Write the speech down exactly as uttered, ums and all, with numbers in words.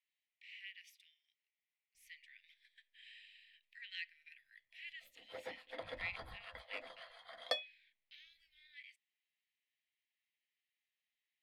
pedestal syndrome, for lack of a better word. Pedestal syndrome, right? So it's like, all we want is